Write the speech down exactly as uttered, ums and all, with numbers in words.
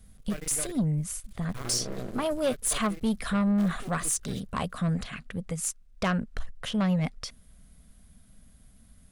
It seems that my wits have become rusty by contact with this damp climate.